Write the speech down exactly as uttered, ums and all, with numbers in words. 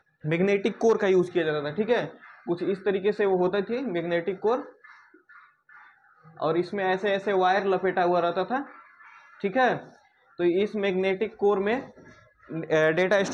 Magnetic core का use किया जाता था, ठीक है। कुछ इस तरीके से वो होता थी मैग्नेटिक कोर, और इसमें ऐसे ऐसे वायर लपेटा हुआ रहता था, ठीक है। तो इस मैग्नेटिक कोर में डेटा